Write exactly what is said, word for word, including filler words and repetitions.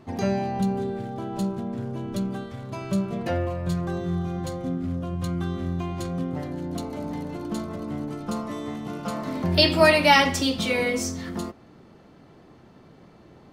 Hey Porter God teachers,